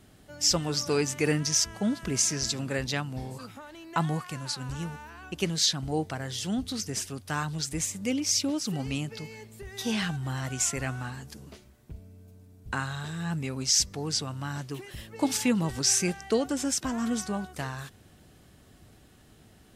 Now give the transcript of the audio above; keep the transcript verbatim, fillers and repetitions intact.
Somos dois grandes cúmplices de um grande amor. Amor que nos uniu e que nos chamou para juntos desfrutarmos desse delicioso momento que é amar e ser amado. Ah, meu esposo amado, confirmo a você todas as palavras do altar.